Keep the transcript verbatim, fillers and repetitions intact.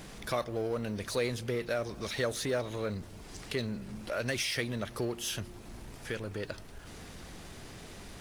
Carlone and the Clens better, they're healthier and getting a nice shine in their coats and fairly better.